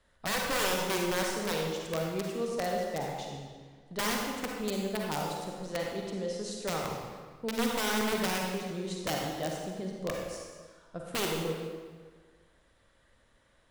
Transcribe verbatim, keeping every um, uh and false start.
Our plans being thus arranged to our mutual satisfaction, the doctor took me into the house to present me to Missus Strong, whom we found in the doctor's new study dusting his books, a freedom